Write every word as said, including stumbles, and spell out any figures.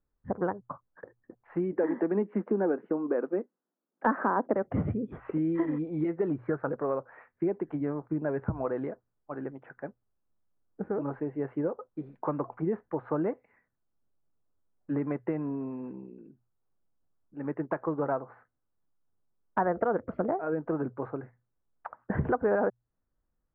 ser blanco. Sí, también, también existe una versión verde. Ajá, creo que sí. Sí, y, y es deliciosa, la he probado. Fíjate que yo fui una vez a Morelia, Morelia, Michoacán. Uh-huh. No sé si ha sido. Y cuando pides pozole, le meten, le meten tacos dorados. ¿Adentro del pozole? Adentro del pozole. Es la primera vez.